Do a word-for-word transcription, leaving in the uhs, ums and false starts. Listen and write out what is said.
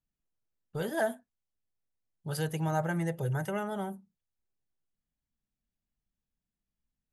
Pois é. Você vai ter que mandar pra mim depois, mas não tem problema não.